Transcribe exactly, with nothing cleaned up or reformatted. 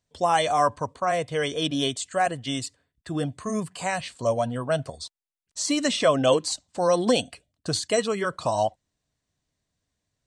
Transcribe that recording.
apply our proprietary eighty-eight strategies to improve cash flow on your rentals. See the show notes for a link to schedule your call